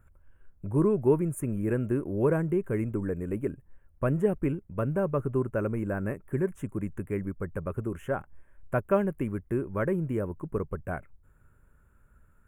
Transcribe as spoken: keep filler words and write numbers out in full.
குரு கோவிந்த் சிங் இறந்து ஓராண்டே கழிந்துள்ள நிலையில், பஞ்சாபில் பந்தா பகதூர் தலைமையிலான கிளர்ச்சி குறித்து கேள்விப்பட்ட பகதூர் ஷா, தக்காணத்தை விட்டு வட இந்தியாவுக்குப் புறப்பட்டார்.